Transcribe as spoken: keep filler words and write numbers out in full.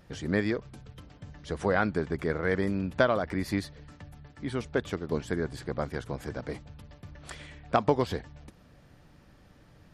y medio. Se fue antes de que reventara la crisis y sospecho que con serias discrepancias con Z P. Tampoco sé